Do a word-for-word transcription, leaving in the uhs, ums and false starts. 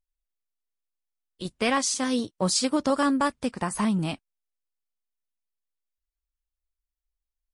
いってらっしゃい。お仕事頑張ってくださいね。